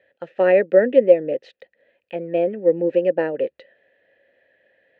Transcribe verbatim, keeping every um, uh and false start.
A fire burned in their midst, and men were moving about it.